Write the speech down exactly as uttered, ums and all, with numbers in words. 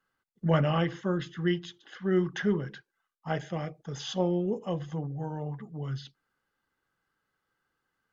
When I first reached through to it, I thought the soul of the world was